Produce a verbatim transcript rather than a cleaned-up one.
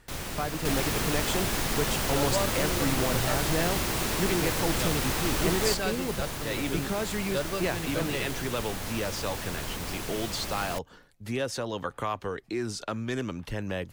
five until megabit connection, which almost everyone has now, you're going to get full ten eighty p. And it's scalable. Yeah, even because you're using yeah, even the entry-level D S L connections, the old style D S L over copper is a minimum ten meg